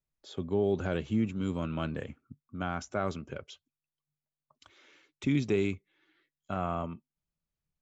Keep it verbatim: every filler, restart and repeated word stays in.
So gold had a huge move on Monday, mass thousand pips. Tuesday, um,